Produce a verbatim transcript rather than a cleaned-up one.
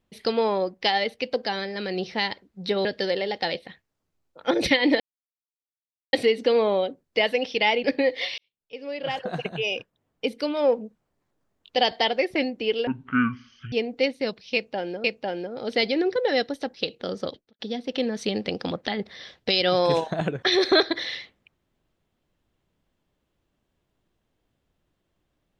Es como cada vez que tocaban la manija, yo, pero te duele la cabeza. O sea, no sé, es como te hacen girar y es muy raro porque es como tratar de sentir lo que siente ese objeto, ¿no? Objeto, ¿no? O sea, yo nunca me había puesto objetos, o porque ya sé que no sienten como tal, pero Claro.